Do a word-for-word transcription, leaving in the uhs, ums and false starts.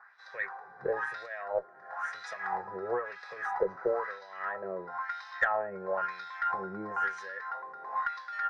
like as well, since I'm really close to the borderline of dying when he uses it.